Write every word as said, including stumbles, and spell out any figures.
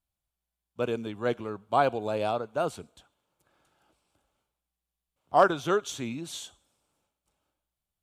But in the regular Bible layout, it doesn't. Artaxerxes